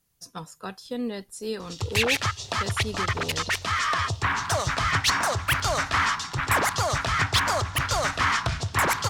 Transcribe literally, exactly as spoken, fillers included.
Das Maskottchen der C und O, Jessie, gewählt.